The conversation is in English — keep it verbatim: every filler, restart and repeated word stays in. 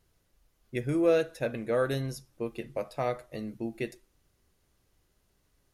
Yehuah, Tevin Gardens, Bukit Batok and Bukit